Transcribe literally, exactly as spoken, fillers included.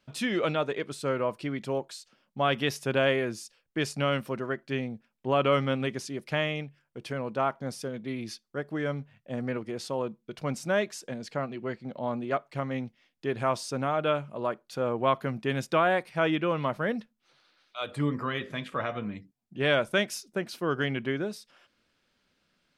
to another episode of Kiwi Talks. My guest today is best known for directing Blood Omen, Legacy of Kain, Eternal Darkness, Sanity's Requiem, and Metal Gear Solid, The Twin Snakes, and is currently working on the upcoming Dead House Sonata. I'd like to welcome Dennis Dyack. How you doing, my friend? Uh, doing great. Thanks for having me. Yeah, thanks. Thanks for agreeing to do this.